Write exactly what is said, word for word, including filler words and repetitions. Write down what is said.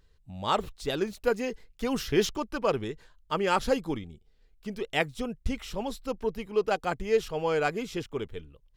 মার্ফ চ্যালেঞ্জটা যে কেউ শেষ করতে পারবে আমি আশাই করিনি, কিন্তু একজন ঠিক সমস্ত প্রতিকূলতা কাটিয়ে সময়ের আগেই শেষ করে ফেলল।